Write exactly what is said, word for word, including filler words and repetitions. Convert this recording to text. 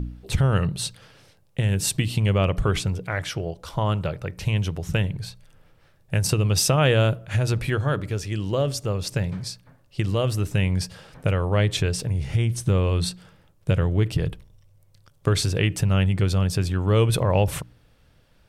terms and speaking about a person's actual conduct, like tangible things. And so the Messiah has a pure heart because he loves those things. He loves the things that are righteous, and he hates those that are wicked. Verses eight to nine, he goes on, he says, your robes are all